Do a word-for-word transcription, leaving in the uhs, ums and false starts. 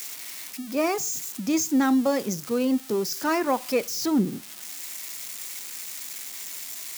Guess this number is going to skyrocket soon.